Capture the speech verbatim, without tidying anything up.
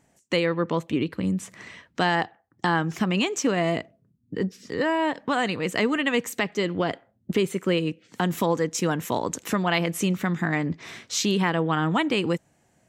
they were both beauty queens. But um, coming into it, uh, well, anyways, I wouldn't have expected what basically unfolded to unfold from what I had seen from her. And she had a one-on-one date with